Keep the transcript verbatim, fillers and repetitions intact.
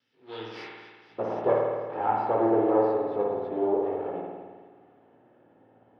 was a step past everybody else in Circle Two, and I mean,